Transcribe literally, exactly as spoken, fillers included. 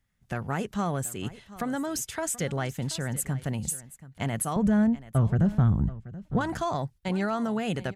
The right policy from the most trusted life insurance companies. And it's all done over the phone. One call, and you're on the way to the